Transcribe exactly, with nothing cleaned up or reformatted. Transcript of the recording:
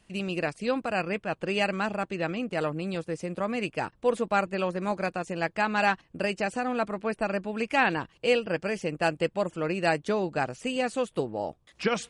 de inmigración para repatriar más rápidamente a los niños de Centroamérica. Por su parte, los demócratas en la Cámara rechazaron la propuesta republicana. El representante por Florida, Joe García, sostuvo: Just